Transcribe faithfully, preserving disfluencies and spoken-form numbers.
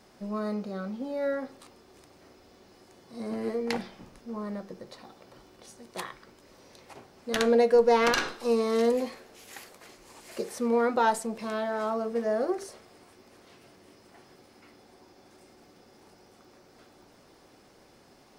one down here, and one up at the top, just like that. Now I'm going to go back and get some more embossing powder all over those.